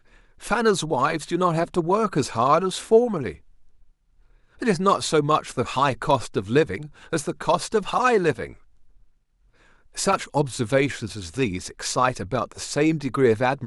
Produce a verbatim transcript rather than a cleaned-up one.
Fanners' wives do not have to work as hard as formerly. It is not so much the high cost of living as the cost of high living. Such observations as these excite about the same degree of admiration